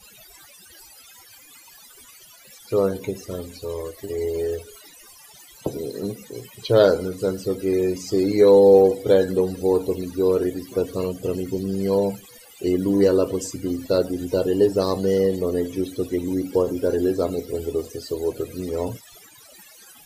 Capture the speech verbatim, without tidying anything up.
Cioè, in che senso? Che, cioè, nel senso che se io prendo un voto migliore rispetto a un altro amico mio e lui ha la possibilità di ridare l'esame, non è giusto che lui può ridare l'esame e prendere lo stesso voto del mio?